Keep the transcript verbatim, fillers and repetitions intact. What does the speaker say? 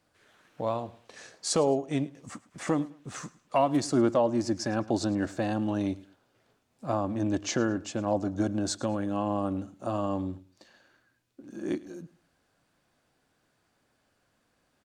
Wow. So in from obviously with all these examples in your family, um, in the church, and all the goodness going on, um, it,